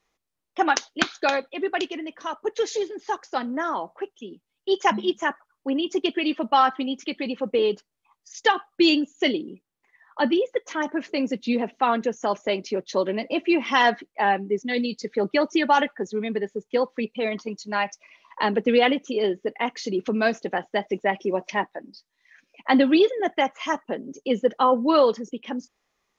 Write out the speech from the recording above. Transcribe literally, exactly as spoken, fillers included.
Come on, let's go. Everybody get in the car. Put your shoes and socks on now, quickly. Eat up, eat up. We need to get ready for bath. We need to get ready for bed. Stop being silly. Are these the type of things that you have found yourself saying to your children? And if you have, um, there's no need to feel guilty about it, because remember, this is guilt-free parenting tonight. Um, but the reality is that actually, for most of us, that's exactly what's happened. And the reason that that's happened is that our world has become